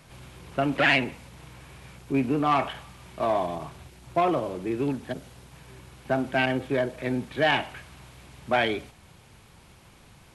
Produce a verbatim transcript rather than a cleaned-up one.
Sometimes we do not uh, follow the rules, and sometimes we are entrapped by